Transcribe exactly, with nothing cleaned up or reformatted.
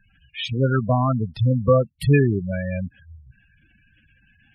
Schlitterbahn to Timbuktu, man.